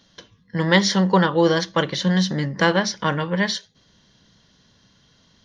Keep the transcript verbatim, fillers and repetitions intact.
Només són conegudes perquè són esmentades en obres